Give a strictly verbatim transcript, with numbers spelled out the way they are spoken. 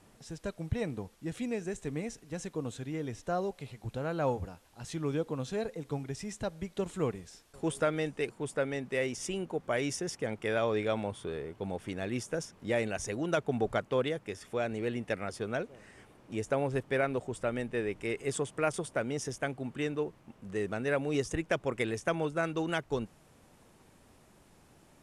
se está cumpliendo y a fines de este mes ya se conocería el estado que ejecutará la obra. Así lo dio a conocer el congresista Víctor Flores. Justamente, justamente hay cinco países que han quedado, digamos, eh, como finalistas ya en la segunda convocatoria que fue a nivel internacional. Y estamos esperando justamente de que esos plazos también se están cumpliendo de manera muy estricta porque le estamos dando una continuidad